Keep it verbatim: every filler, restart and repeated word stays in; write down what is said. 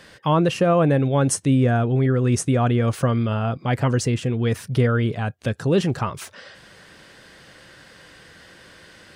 on the show. And then once the uh, when we release the audio from uh, my conversation with Gary at the Collision Conf.